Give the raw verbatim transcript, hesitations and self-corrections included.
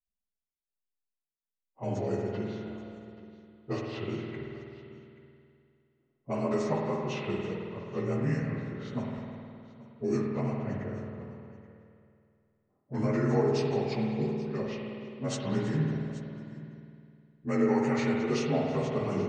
Han var givetvis dödsriken. Han hade fattat beslutet att följa med snabbt och utan att tänka efter. Hon hade ju varit så gott som hopplös, nästan i vinden. Men det var kanske inte det smartaste han gjort.